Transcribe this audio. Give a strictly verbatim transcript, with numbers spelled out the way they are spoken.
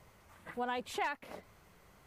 when I check